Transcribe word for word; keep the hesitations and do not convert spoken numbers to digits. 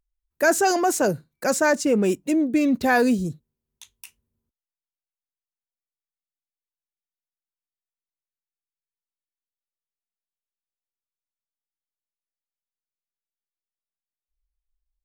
Ƙasar Masar ƙasa ce mai ɗimbin tarihi.